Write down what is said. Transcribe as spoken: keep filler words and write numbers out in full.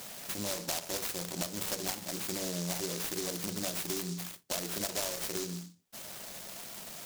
ألفين وأربعتاشر وبعدين خدنا ألفين وواحد وعشرين وألفين واتنين وعشرين وألفين وأربعة وعشرين